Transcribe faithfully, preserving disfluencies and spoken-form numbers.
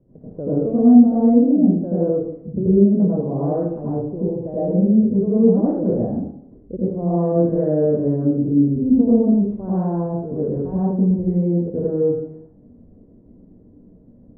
social anxiety, and so being in a large high school setting is really hard for them. It's hard where they're meeting new people in each class, where they're passing periods that are